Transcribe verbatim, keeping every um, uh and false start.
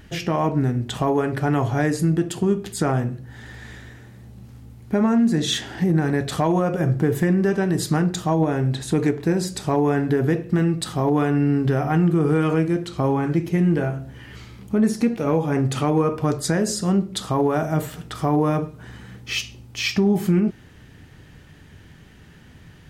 Verstorbenen. Trauern kann auch heißen, betrübt sein. Wenn man sich in einer Trauer befindet, dann ist man trauernd. So gibt es trauernde Witwen, trauernde Angehörige, trauernde Kinder. Und es gibt auch einen Trauerprozess und Trauer, Trauerstufen.